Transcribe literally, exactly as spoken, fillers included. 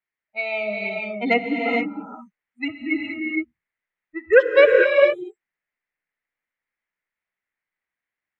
Eh, eléctrico. Sí, sí.